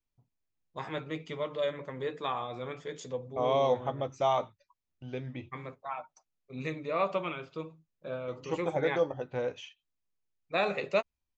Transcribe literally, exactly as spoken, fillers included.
واحمد مكي برضو ايام ما كان بيطلع زمان في اتش دبور اه، ومحمد سعد، الليمبي. ومحمد سعد والليمبي، اه طبعا عرفته. آه كنت شفت بشوفهم الحاجات دي يعني. ولا ما لحقتهاش؟ لا لحقتها.